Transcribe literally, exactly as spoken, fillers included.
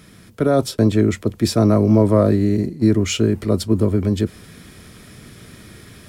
prac. Będzie już podpisana umowa i, i ruszy plac budowy. Będzie